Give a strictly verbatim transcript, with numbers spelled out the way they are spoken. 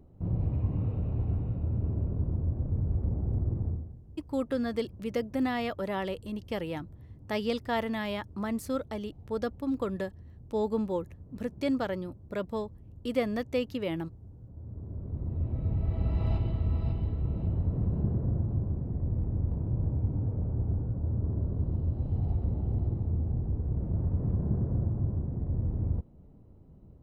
കൂട്ടുന്നതിൽ വിദഗ്ധനായ ഒരാളെ എനിക്കറിയാം. തയ്യൽക്കാരനായ മൻസൂർ അലി പുതപ്പും കൊണ്ട് പോകുമ്പോൾ ഭൃത്യൻ പറഞ്ഞു: പ്രഭോ, ഇതെന്നത്തേക്ക് വേണം?